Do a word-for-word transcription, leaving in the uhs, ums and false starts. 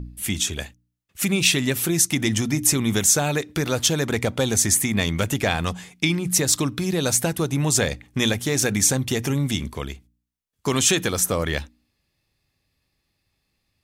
Difficile. Finisce gli affreschi del Giudizio Universale per la celebre Cappella Sistina in Vaticano e inizia a scolpire la statua di Mosè nella chiesa di San Pietro in Vincoli. Conoscete la storia?